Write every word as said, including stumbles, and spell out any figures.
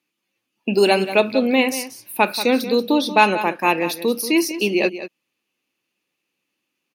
Durant prop d'un mes, faccions d'hutus van atacar els tutsis i els